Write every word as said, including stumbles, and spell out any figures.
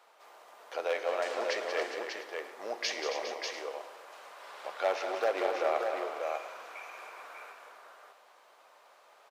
Kada je ga onaj mučitelj, mučitelj mučio, mučio, pa kaže udario ga,